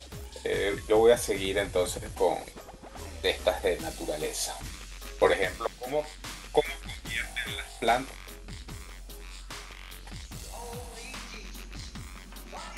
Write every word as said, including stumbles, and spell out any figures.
Eh, yo voy a seguir entonces con de estas de naturaleza. Por ejemplo, ¿cómo, cómo convierten las plantas?